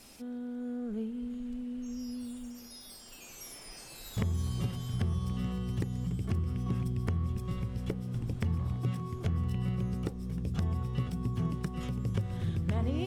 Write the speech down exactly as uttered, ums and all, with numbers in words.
Many